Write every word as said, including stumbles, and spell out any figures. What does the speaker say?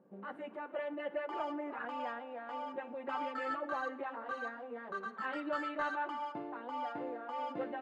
Así que aprende ese flow, mira, ay, ay, ay. Ten cuidado, vienen los guardias, ay, ay, ay. Ahí lo miraban, ay, ay, ay. Yo te